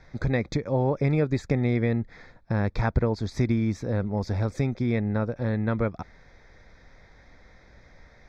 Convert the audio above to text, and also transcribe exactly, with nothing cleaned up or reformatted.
connect to all any of the Scandinavian uh, capitals or cities, um, also Helsinki and another a number of